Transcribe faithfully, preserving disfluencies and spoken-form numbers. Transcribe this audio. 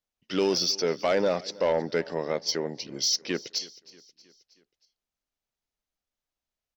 bloßeste Weihnachtsbaumdekoration, die es gibt.